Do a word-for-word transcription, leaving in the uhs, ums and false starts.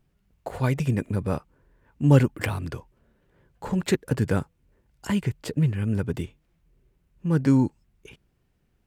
ꯈ꯭ꯋꯥꯏꯗꯒꯤ ꯅꯛꯅꯕ ꯃꯔꯨꯞ ꯔꯥꯝꯗꯣ ꯈꯣꯡꯆꯠ ꯑꯗꯨꯗ ꯑꯩꯒ ꯆꯠꯃꯤꯟꯅꯔꯝꯂꯕꯗꯤ ꯃꯗꯨ